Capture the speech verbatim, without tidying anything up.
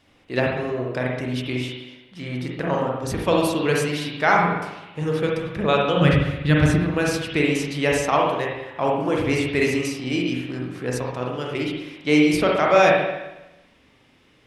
lidar com características de, de trauma. Você falou sobre acidente de carro, eu não fui atropelado não, mas já passei por uma experiência de assalto, né? Algumas vezes presenciei e fui, fui assaltado uma vez, e aí isso acaba